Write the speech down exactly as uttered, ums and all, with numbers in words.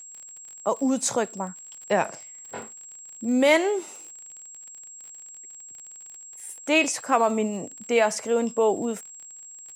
at udtrykke mig. Ja. Men dels kommer min, det at skrive en bog ud